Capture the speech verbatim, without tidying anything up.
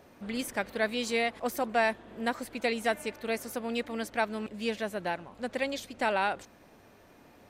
Bliska, która wiezie osobę na hospitalizację, która jest osobą niepełnosprawną, wjeżdża za darmo. Na terenie szpitala